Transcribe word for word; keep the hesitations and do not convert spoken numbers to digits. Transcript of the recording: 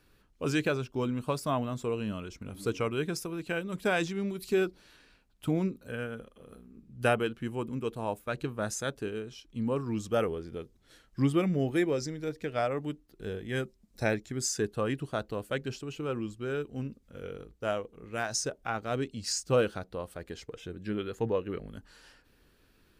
بازی که ازش گل می‌خواست معمولا سراغ این آرش میرفت. سه چهار دو یک استفاده کرد. نکته عجیب این بود که تو اون دبل پیوت اون دوتا هافبک وسطش این بار روزبه رو بازی داد. روزبه رو موقعی بازی میداد که قرار بود یه ترکیب ستایی تو خط هافک داشته باشه و روزبه اون در رأس عقب ایستای خط هافکش باشه، جلو دفاع باقی بمونه.